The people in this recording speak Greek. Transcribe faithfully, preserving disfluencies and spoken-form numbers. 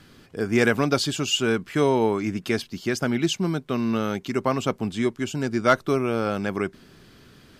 Διερευνώντας ίσως πιο ειδικές πτυχές, θα μιλήσουμε με τον κύριο Πάνο Σαπουτζή, ο οποίος είναι διδάκτορ νευροεπιστημονικών